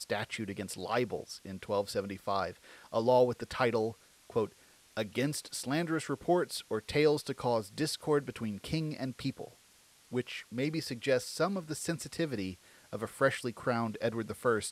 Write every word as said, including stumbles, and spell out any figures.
statute against libels in twelve seventy-five, a law with the title, quote, "Against slanderous reports or tales to cause discord between king and people," which maybe suggests some of the sensitivity of a freshly crowned Edward the First